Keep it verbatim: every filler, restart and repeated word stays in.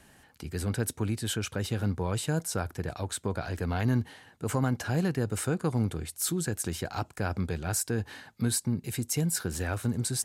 Die gesundheitspolitische Sprecherin Borchert sagte der Augsburger Allgemeinen, bevor man Teile der Bevölkerung durch zusätzliche Abgaben belaste, müssten Effizienzreserven im System